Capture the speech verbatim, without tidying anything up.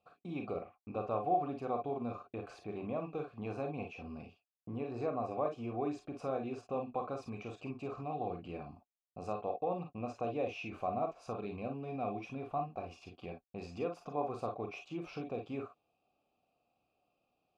игр, до того в литературных экспериментах незамеченный. Нельзя назвать его и специалистом по космическим технологиям. Зато он настоящий фанат современной научной фантастики, с детства высоко чтивший таких